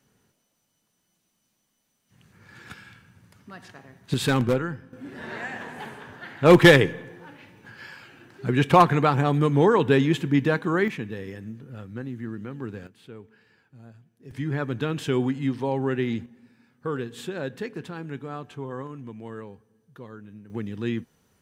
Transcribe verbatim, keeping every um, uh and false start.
Much better. Does it sound better? Okay. I was just talking about how Memorial Day used to be Decoration Day, and uh, many of you remember that. So uh, if you haven't done so, you've already heard it said, take the time to go out to our own memorial garden when you leave.